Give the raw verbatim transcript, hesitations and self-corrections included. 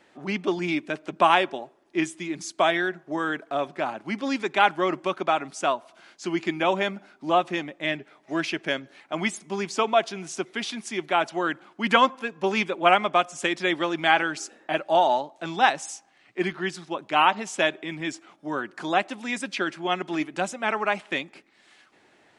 We believe that the Bible is the inspired word of God. We believe that God wrote a book about himself so we can know him, love him, and worship him. And we believe so much in the sufficiency of God's word, we don't th- believe that what I'm about to say today really matters at all unless it agrees with what God has said in his word. Collectively as a church, we want to believe it doesn't matter what I think.